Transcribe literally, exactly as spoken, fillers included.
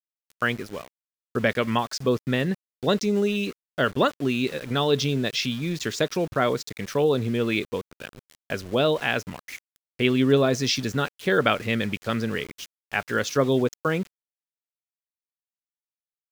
Frank as well. Rebecca mocks both men, bluntly, or bluntly acknowledging that she used her sexual prowess to control and humiliate both of them, as well as Marsh. Haley realizes she does not care about him and becomes enraged. After a struggle with Frank,